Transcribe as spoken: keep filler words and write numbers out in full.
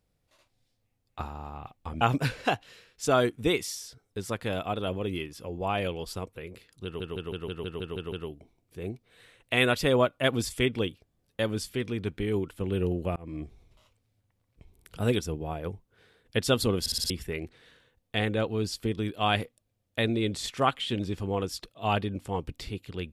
Uh, um, so this is like a, I don't know what it is, a whale or something, little, little, little, little, little, little, little thing. And I tell you what, it was fiddly. It was fiddly to build for little, um, I think it's a whale. It's some sort of sea thing. And it was fiddly. I, and the instructions, if I'm honest, I didn't find particularly